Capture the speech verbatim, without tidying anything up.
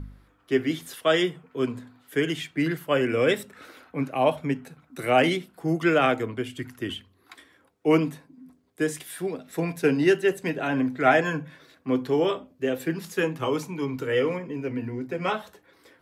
gewichtsfrei und völlig spielfrei läuft und auch mit drei Kugellagern bestückt ist. Und das fu funktioniert jetzt mit einem kleinen Motor, der fünfzehntausend Umdrehungen in der Minute macht